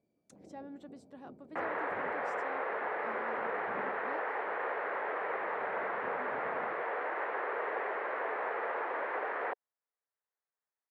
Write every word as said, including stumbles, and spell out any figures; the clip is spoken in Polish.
chciałabym, żebyś trochę opowiedział o tym w kontekście jak...